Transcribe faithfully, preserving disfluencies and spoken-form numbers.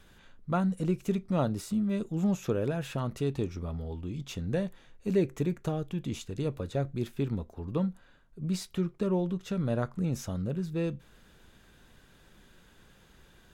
Ben elektrik mühendisiyim ve uzun süreler şantiye tecrübem olduğu için de elektrik taahhüt işleri yapacak bir firma kurdum. Biz Türkler oldukça meraklı insanlarız ve